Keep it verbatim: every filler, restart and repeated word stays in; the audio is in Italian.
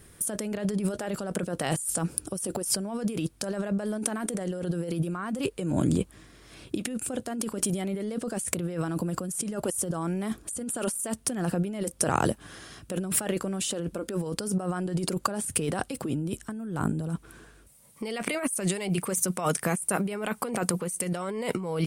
è stata in grado di votare con la propria testa, o se questo nuovo diritto le avrebbe allontanate dai loro doveri di madri e mogli. I più importanti quotidiani dell'epoca scrivevano come consiglio a queste donne senza rossetto nella cabina elettorale, per non far riconoscere il proprio voto sbavando di trucco la scheda e quindi annullandola. Nella prima stagione di questo podcast abbiamo raccontato queste donne, mogli